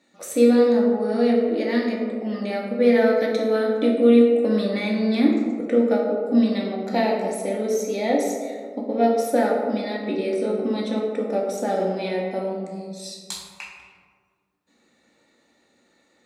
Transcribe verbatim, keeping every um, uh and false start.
Okusiiba nga buweeweevu era ng'ebbugumu lya kubeera wakati wa diguli kkumi na nnya okutuuka ku kkumi na mukaaga Celsius okuva ku ssaawa kkumi na bbiri ez'okumakya okutuuka ku ssaawa emu ey'akawungeezi.